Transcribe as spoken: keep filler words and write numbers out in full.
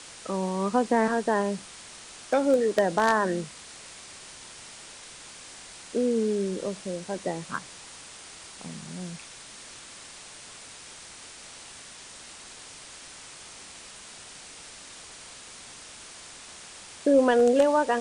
อ๋อเข้าใจเข้าใจก็คืออยู่แต่บ้านอืมโอเคเข้าใจค่ะอ๋อคือมันเรียกว่ากลาง